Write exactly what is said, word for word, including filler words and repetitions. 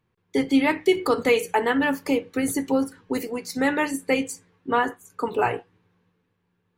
The directive contains a number of key principles with which member states must comply.